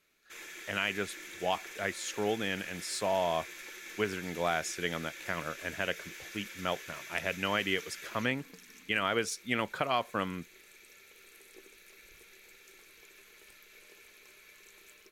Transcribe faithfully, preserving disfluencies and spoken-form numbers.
And I just walked, I strolled in and saw Wizard and Glass sitting on that counter and had a complete meltdown. I had no idea it was coming. You know, I was, you know, cut off from